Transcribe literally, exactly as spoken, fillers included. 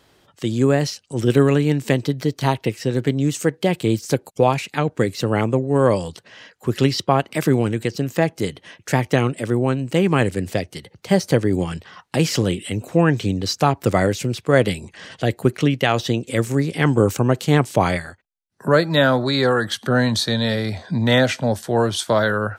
The U S literally invented the tactics that have been used for decades to quash outbreaks around the world. Quickly spot everyone who gets infected, track down everyone they might have infected, test everyone, isolate and quarantine to stop the virus from spreading, like quickly dousing every ember from a campfire. Right now, we are experiencing a national forest fire